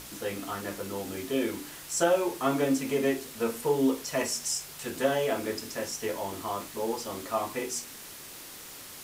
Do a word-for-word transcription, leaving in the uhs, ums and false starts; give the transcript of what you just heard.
something I never normally do. So I'm going to give it the full tests today. I'm going to test it on hard floors, on carpets,